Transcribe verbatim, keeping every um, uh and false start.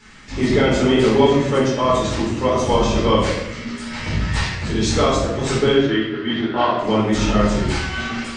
He's going to meet a wealthy French artist called Francois Chabot to discuss the possibility of using art for one of his charities.